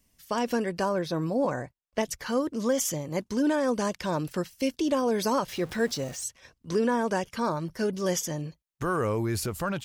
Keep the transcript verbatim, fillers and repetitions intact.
five hundred dollars or more, that's code LISTEN at Blue Nile dot com for fifty dollars off your purchase. Blue Nile dot com, code LISTEN. Burrow is a furniture